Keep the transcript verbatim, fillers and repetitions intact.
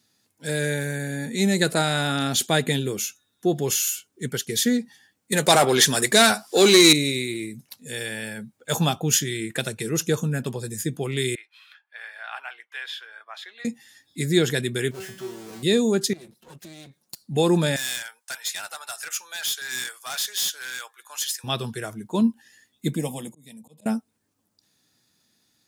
ε, είναι για τα spike and loss, που όπως είπες και εσύ είναι πάρα πολύ σημαντικά. Όλοι ε, έχουμε ακούσει κατά καιρούς και έχουν τοποθετηθεί πολλοί ε, αναλυτές, ε, Βασίλη, ιδίως για την περίπτωση του Αιγαίου, έτσι, ότι μπορούμε τα νησιά να τα μετατρέψουμε σε βάσεις ε, οπλικών συστημάτων πυραυλικών ή πυροβολικού γενικότερα,